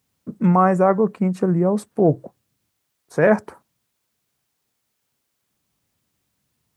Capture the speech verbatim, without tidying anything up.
mais água quente ali aos poucos, certo?